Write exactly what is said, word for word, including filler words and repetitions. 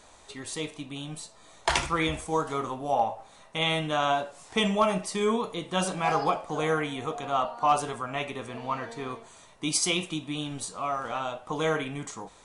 to your safety beams. Three and four go to the wall. And uh, pin one and two, it doesn't matter what polarity you hook it up, positive or negative in one or two. These safety beams are uh, polarity neutral.